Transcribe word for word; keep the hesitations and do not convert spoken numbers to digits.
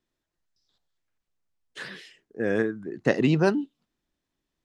آه، تقريبا